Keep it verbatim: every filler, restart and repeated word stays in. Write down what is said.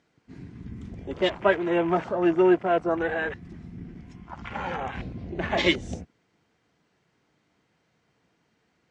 They can't fight when they have all these lily pads on their head. Ah, nice.